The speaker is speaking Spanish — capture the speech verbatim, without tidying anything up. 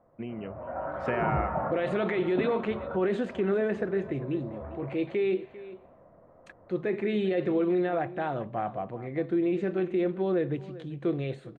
niño. O sea... Pero eso es lo que yo digo, que por eso es que no debe ser desde niño. Porque es que tú te crías y te vuelves inadaptado, papá. Porque es que tú inicias todo el tiempo desde chiquito en eso.